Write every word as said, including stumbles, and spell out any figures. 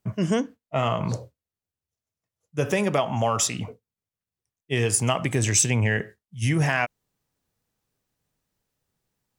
Mm-hmm. Um, the thing about Marcy is not because you're sitting here, you have